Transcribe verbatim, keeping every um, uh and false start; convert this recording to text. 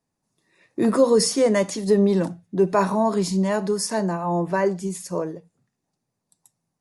Ugo Rossi est natif de Milan, de parents originaires d'Ossana en Val di Sole.